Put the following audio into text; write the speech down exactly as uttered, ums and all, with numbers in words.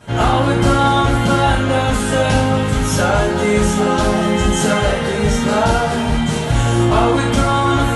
All we're gonna find ourselves inside these lines, inside these lines. All we're gonna